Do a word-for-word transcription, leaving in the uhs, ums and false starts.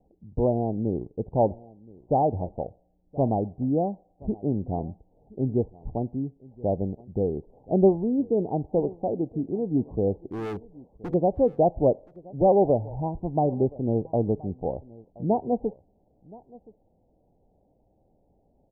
brand new. It's called Side Hustle, From Idea to Income in just twenty-seven days. And the reason I'm so excited to interview Chris is because I feel like that's what well over half of my listeners are looking for. Not necessarily